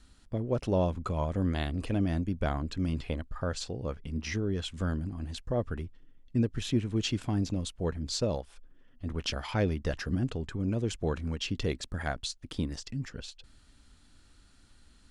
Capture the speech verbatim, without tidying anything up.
By what law of God or man can a man be bound to maintain a parcel of injurious vermin on his property, in the pursuit of which he finds no sport himself, and which are highly detrimental to another sport in which he takes perhaps the keenest interest?